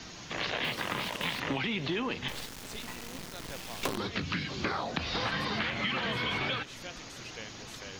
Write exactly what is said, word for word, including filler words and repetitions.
What are you doing? Let the beat down.